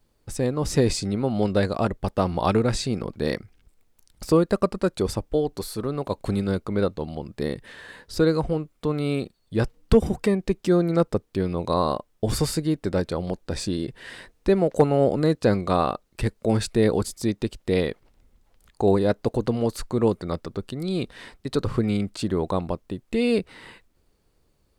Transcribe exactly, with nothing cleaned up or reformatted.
性の精子にも問題があるパターンもあるらしいので、そういった方たちをサポートするのが国の役目だと思うんで、それが本当にやっと保険適用になったっていうのが遅すぎって大ちゃん思ったし、でもこのお姉ちゃんが結婚して落ち着いてきて、こうやっと子供を作ろうってなった時に、でちょっと不妊治療を頑張っていて、